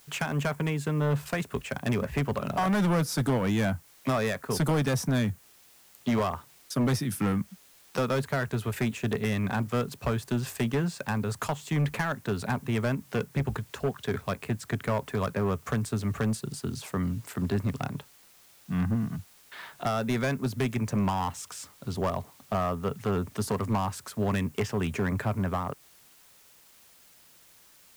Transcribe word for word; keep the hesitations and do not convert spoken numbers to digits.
chat in Japanese in the Facebook chat? Anyway, people don't know. Oh, I know the word Sugoi, yeah. Oh, yeah, cool. Sugoi desu ne. You are. So I'm basically fluent. So those characters were featured in adverts, posters, figures, and as costumed characters at the event that people could talk to, like kids could go up to, like they were princes and princesses from, from Disneyland. Mm-hmm. Uh, the event was big into masks as well, uh, the, the, the sort of masks worn in Italy during Carnival.